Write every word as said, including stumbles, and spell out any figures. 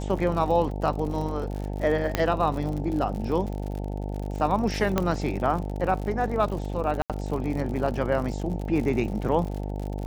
So che una volta con, er eravamo in un villaggio, stavamo uscendo una sera, era appena arrivato sto ragazzo lì nel villaggio, aveva messo un piede dentro